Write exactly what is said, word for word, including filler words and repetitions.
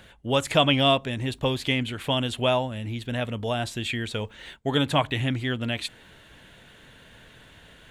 what's coming up, and his post games are fun as well, and he's been having a blast this year. So we're going to talk to him here the next